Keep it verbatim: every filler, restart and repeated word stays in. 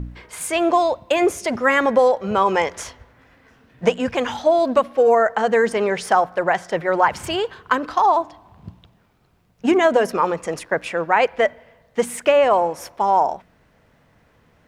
single Instagrammable moment that you can hold before others and yourself the rest of your life. See, I'm called. You know those moments in Scripture, right? That the scales fall.